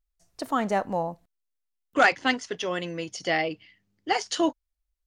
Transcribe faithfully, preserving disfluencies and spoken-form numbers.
to find out more. Greg, thanks for joining me today. Let's talk